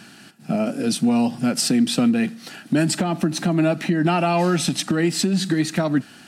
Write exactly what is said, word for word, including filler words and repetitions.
uh, as well that same Sunday. Men's conference coming up here, not ours, it's Grace's, Grace Calvary.